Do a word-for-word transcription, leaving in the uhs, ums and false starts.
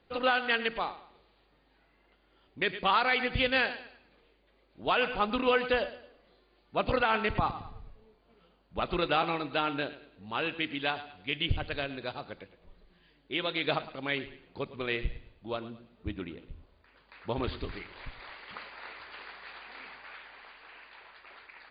දාන්න යන්න එපා. මේ පාරයිද තියෙන වල් පඳුරු වලට වතුර දාන්න එපා. වතුර දානවා නම් දාන්න මල් පිපිලා ගෙඩි හට ගන්න ගහකට. ඒ වගේ ගහක් තමයි කොත්මලේ ගුවන් විදුලිය. බොහොම ස්තුතියි.